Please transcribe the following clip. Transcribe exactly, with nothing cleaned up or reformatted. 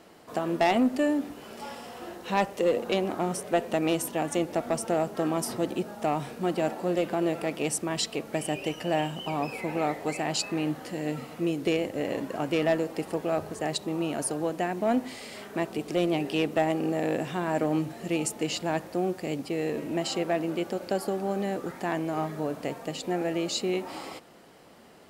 Bent, hát én azt vettem észre, az én tapasztalatom az, hogy itt a magyar kolléganők egész másképp vezetik le a foglalkozást, mint mi a délelőtti foglalkozást, mint mi az óvodában, mert itt lényegében három részt is láttunk, egy mesével indított az óvónő, utána volt egy testnevelési